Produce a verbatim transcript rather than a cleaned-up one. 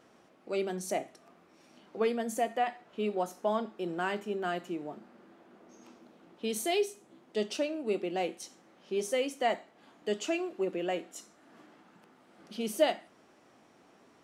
Wayman said. Wayman said that he was born in nineteen ninety-one. He says the train will be late. He says that the train will be late. He said